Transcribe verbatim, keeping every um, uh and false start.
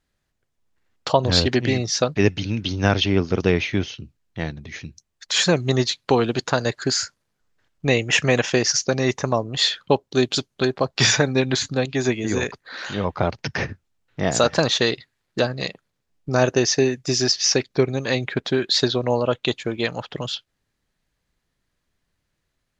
Thanos Evet. gibi bir e, insan. Bir de bin, binlerce yıldır da yaşıyorsun. Yani düşün. Düşünsene minicik boylu bir tane kız. Neymiş? Manifest'ten eğitim almış. Hoplayıp zıplayıp Akgezenlerin üstünden geze geze. Yok. Yok artık. Yani. Zaten şey yani neredeyse dizi sektörünün en kötü sezonu olarak geçiyor Game of Thrones.